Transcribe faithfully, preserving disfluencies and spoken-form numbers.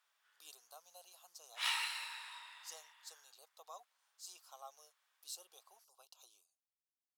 बिरोंदामिनारि हान्जाया बुंदोंमोन, जों जोंनि लेपटपआव जि खालामो बिसोर बेखौ नुबाय थायो।